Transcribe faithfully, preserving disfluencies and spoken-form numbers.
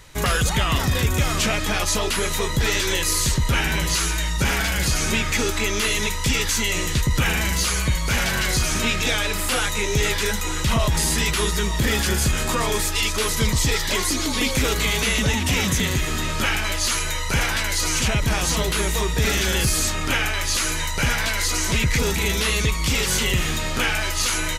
First gone. Trap house open for business. Burns, burns. We cooking in the kitchen. Burns, burns. We got it flocking, nigga. Hawks, eagles, and pigeons. Crows, eagles, and chickens. We cooking in the kitchen. Burns, burns. Trap house open for business. Burns, burns. We cooking in the kitchen. Burns.